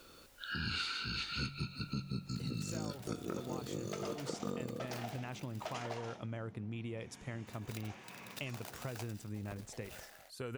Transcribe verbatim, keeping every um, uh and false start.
Himself, the Washington Post, and then the National Enquirer, American media, its parent company, and the President of the United States. So